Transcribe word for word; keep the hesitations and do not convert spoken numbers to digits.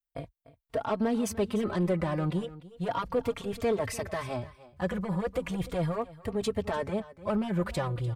तो अब मैं ये स्पेकुलम अंदर डालूंगी। ये आपको तकलीफ दे लग सकता है, अगर बहुत तकलीफ दे हो तो मुझे बता दें और मैं रुक जाऊंगी।